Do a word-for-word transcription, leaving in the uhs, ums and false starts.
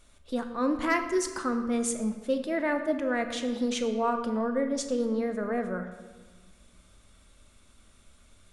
He unpacked his compass and figured out the direction he should walk in order to stay near the river.